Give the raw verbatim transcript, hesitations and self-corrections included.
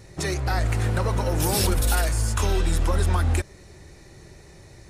J Ike, now I gotta roll with ice. Cold, these brothers my